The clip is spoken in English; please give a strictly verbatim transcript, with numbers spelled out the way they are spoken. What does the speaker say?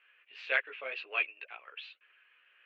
His sacrifice lightened ours.